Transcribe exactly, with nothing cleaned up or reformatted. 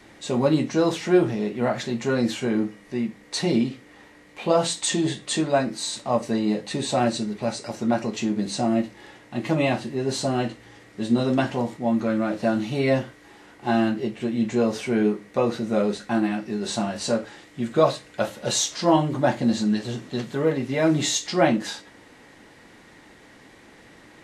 So when you drill through here, you're actually drilling through the T plus two two lengths of the uh, two sides of the plastic, of the metal tube inside, and coming out at the other side there's another metal one going right down here, and it, you drill through both of those and out the other side. So you've got a, a strong mechanism. The, the, the really the only strength